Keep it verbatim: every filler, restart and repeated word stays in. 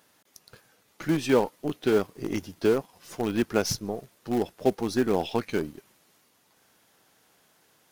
Plusieurs auteurs et éditeurs font le déplacement pour proposer leurs recueils.